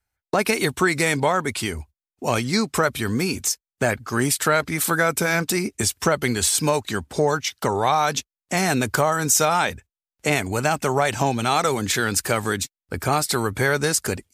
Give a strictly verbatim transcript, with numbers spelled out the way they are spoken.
Like at your pregame barbecue. While you prep your meats, that grease trap you forgot to empty is prepping to smoke your porch, garage, and the car inside. And without the right home and auto insurance coverage, the cost to repair this could